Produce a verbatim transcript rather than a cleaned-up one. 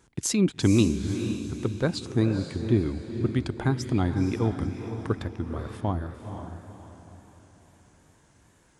It seemed to me that the best thing we could do would be to pass the night in the open, protected by a fire.